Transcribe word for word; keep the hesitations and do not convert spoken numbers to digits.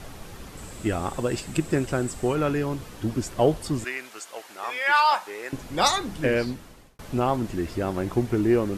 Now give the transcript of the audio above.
Ja, aber ich gebe dir einen kleinen Spoiler, Leon. Du bist auch zu sehen, wirst auch namentlich ja, erwähnt. Namentlich? Ähm, namentlich, ja, mein Kumpel Leon und